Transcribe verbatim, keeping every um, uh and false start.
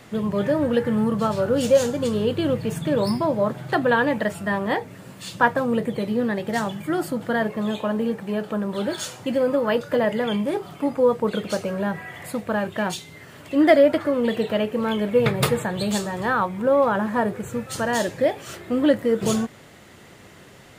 போது உங்களுக்கு நூறு ரூபாய் வரும். இதே வந்து நீங்க எண்பது ரூபாய்க்கு ரொம்ப வொர்த்தபிளான Dress தாங்க. பார்த்தா உங்களுக்கு தெரியும் நினைக்கிறேன். அவ்வளோ சூப்பரா இருக்குங்க குழந்தைகளுக்கு வியர் பண்ணும்போது. இது வந்து ஒயிட் கலர்ல வந்து பூ பூவா போட்டுருக்கு பாத்தீங்களா, சூப்பரா இருக்கா? இந்த ரேட்டுக்கு உங்களுக்கு கிடைக்குமாங்கிறது எனக்கு சந்தேகம் தாங்க. அவ்வளோ அழகா இருக்கு, சூப்பரா இருக்கு. உங்களுக்கு பொண்ணு